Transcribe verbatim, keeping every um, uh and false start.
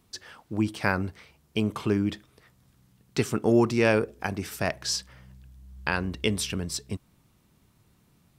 We can include different audio and effects and instruments in